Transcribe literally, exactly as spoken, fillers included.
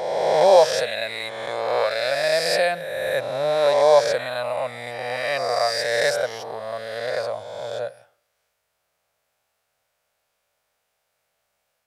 juokseminen juokseminen juokseminen on niinku mun endurance kestävyyskunnon, mikä se on?